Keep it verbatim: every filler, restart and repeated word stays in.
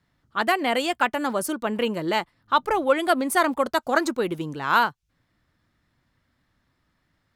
அதான் நெறைய கட்டணம் வசூல் பண்றீங்கல்ல, அப்புறம் ஒழுங்கா மின்சாரம் கொடுத்தா கொறஞ்சு போயிடுவீங்களா?